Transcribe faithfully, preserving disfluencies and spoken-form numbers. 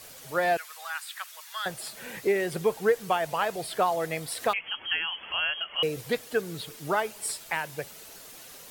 read over the last couple of months is a book written by a Bible scholar named Scott, a victim's rights advocate.